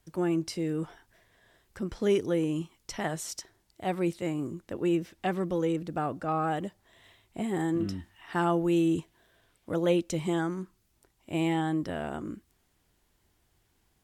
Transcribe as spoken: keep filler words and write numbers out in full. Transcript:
going to completely test everything that we've ever believed about God and mm. how we relate to him. And um,